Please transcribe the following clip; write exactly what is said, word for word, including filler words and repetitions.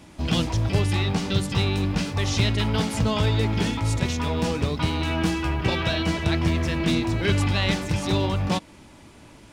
Und Großindustrie bescherten uns neue Kriegstechnologie. Bomben, Raketen mit Höchstpräzision.